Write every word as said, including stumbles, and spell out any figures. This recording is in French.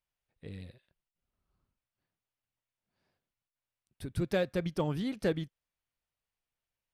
Et... Toi, tu habites en ville, tu habites